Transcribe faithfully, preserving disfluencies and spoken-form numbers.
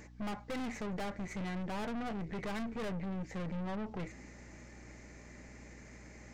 Ma appena i soldati se ne andarono, i briganti raggiunsero di nuovo questi